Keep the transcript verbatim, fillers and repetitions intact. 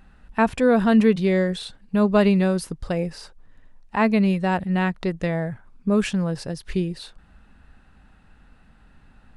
After a hundred years, nobody knows the place, agony that enacted there, motionless as peace.